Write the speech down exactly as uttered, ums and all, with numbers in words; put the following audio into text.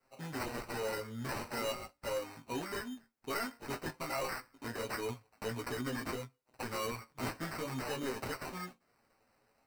Ähm, ähm, Omen, oder? So spricht man aus. Ich glaube so, der Hotelmanager. Genau. Das Spiel von Samuel Jackson.